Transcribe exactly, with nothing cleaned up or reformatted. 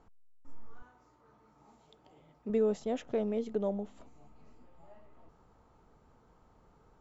белоснежка и месть гномов